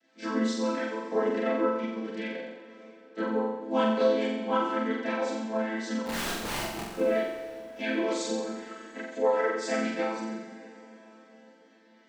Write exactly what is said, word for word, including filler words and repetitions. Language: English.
Jerusalem had reported the number of people to data. There were one million one hundred thousand warriors in all who could handle a sword, and four hundred seventy thousand